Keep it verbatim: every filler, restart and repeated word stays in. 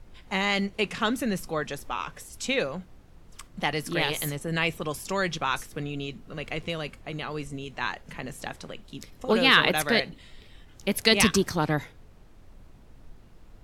And it comes in this gorgeous box, too. That is great. Yes. And it's a nice little storage box when you need, like, I feel like I always need that kind of stuff to, like, keep photos well, yeah, or whatever. It's good, it's good yeah. to declutter.